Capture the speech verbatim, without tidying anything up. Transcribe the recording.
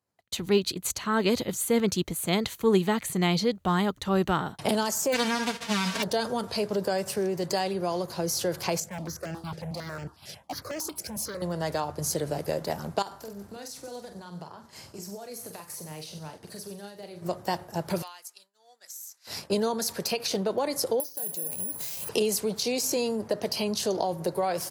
to reach its target of seventy percent fully vaccinated by October. And I said another point, I don't want people to go through the daily roller coaster of case numbers going up and down. Of course it's concerning when they go up instead of they go down, but the most relevant number is what is the vaccination rate, because we know that it, that uh, provides enormous, enormous protection, but what it's also doing is reducing the potential of the growth.